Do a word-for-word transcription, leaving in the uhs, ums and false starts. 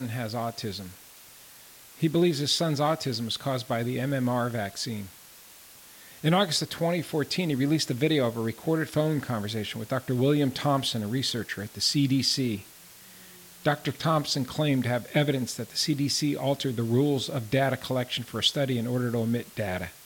has autism. He believes his son's autism is caused by the M M R vaccine. In August of twenty fourteen, he released a video of a recorded phone conversation with Doctor William Thompson, a researcher at the C D C. Doctor Thompson claimed to have evidence that the C D C altered the rules of data collection for a study in order to omit data.